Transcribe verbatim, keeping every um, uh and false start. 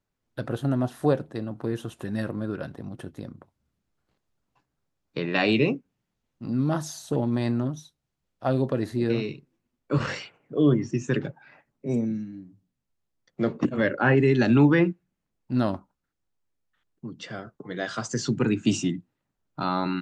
La persona más fuerte no puede sostenerme durante mucho tiempo. ¿El aire? Más o menos, algo parecido. Eh, uy, uy, sí, cerca. Em, no, a ver, aire, la nube. No, Pucha, me la dejaste súper difícil.